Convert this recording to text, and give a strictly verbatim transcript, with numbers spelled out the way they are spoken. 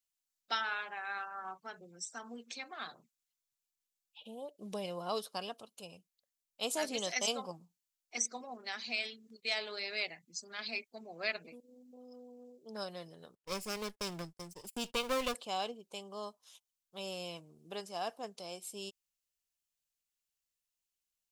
para cuando uno está muy quemado. ¿Qué? Bueno, voy a buscarla porque esa ¿Has sí visto? no Es como, tengo. es como una gel de aloe vera, es una gel como verde. Mm, No, no, no, no. Esa no tengo, entonces. Sí tengo bloqueador y sí tengo eh, bronceador, pero entonces sí.